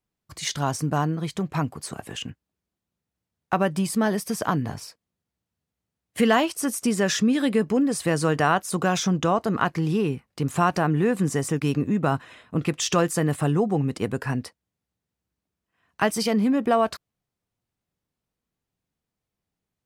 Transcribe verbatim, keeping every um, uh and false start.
die Straßenbahn Richtung Pankow zu erwischen. Aber diesmal ist es anders. Vielleicht sitzt dieser schmierige Bundeswehrsoldat sogar schon dort im Atelier, dem Vater am Löwensessel gegenüber, und gibt stolz seine Verlobung mit ihr bekannt. Als sich ein himmelblauer